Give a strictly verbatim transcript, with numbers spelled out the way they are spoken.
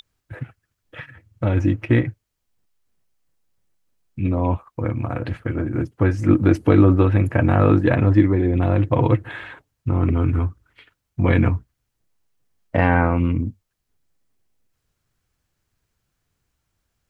Así que, no, fue madre, pero después, después los dos encanados ya no sirve de nada el favor. No, no, no. Bueno, am,